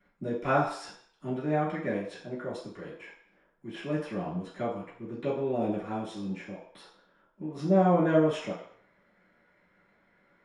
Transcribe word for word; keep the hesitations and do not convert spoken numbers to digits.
They passed under the outer gate and across the bridge, which later on was covered with a double line of houses and shops, but was now a narrow strip.